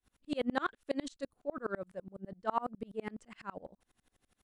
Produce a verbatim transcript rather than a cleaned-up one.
He had not finished a quarter of them when the dog began to howl.